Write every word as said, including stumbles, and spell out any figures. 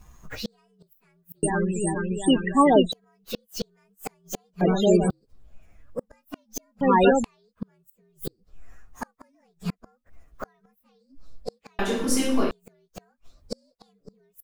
কাৰ্যসূচীৰ